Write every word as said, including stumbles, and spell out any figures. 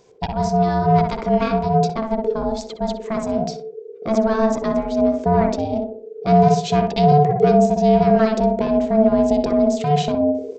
It was known that the commandant of the post was present, as well as others in authority, and this checked any propensity there might have been for noisy demonstration.